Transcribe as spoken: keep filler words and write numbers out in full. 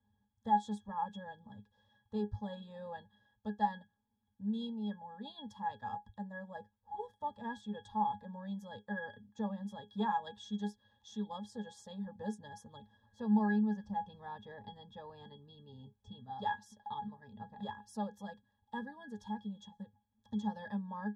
that's just Roger, and, like, they play you, and, but then Mimi and Maureen tag up, and they're like, who the fuck asked you to talk? And Maureen's like, or Joanne's like, yeah, like, she just, she loves to just say her business, and, like, so Maureen was attacking Roger, and then Joanne and Mimi team up. Yes. On Maureen, okay. Yeah, so it's like, everyone's attacking each other, each other, and Mark